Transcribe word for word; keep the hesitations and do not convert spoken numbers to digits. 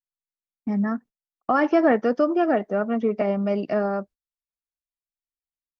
है ना। और क्या करते हो तुम, क्या करते हो अपने फ्री टाइम में? अ,